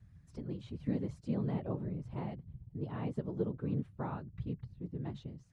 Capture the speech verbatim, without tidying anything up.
Instantly she threw the steel net over his head, and the eyes of a little green frog peeped through the meshes.